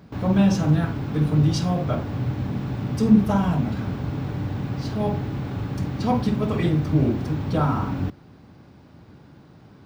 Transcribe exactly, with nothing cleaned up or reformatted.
ก็แม่ฉันเนี่ยเป็นคนที่ชอบแบบจุ้นจ้านนะคะชอบชอบคิดว่าตัวเองถูกทุกอย่าง